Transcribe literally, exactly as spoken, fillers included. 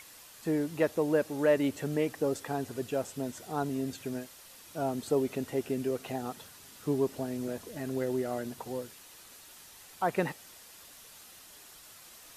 to get the lip ready to make those kinds of adjustments on the instrument, um, so we can take into account who we're playing with and where we are in the chord. I can